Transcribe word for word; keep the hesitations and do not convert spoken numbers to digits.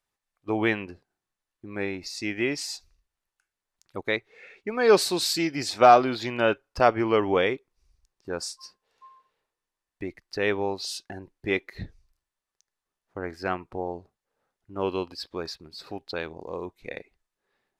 the wind. You may see this. Okay, you may also see these values in a tabular way. Just pick tables and pick, for example, nodal displacements, full table. Okay,